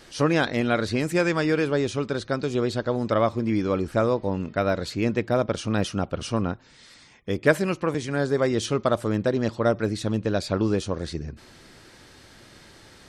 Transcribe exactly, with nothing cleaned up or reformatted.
Sonia, en la residencia de mayores Vallesol Tres Cantos lleváis a cabo un trabajo individualizado con cada residente. Cada persona es una persona. Eh, ¿Qué hacen los profesionales de Vallesol para fomentar y mejorar precisamente la salud de esos residentes?